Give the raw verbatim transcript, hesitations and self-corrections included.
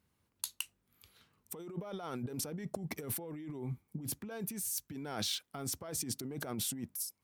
For Yoruba land, dem sabi cook efo riro with plenty spinach and spices to make am sweet.